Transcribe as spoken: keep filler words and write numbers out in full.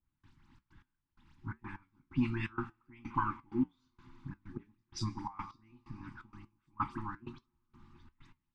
I have P emitter creating particles that give some velocity and they're coming left and right.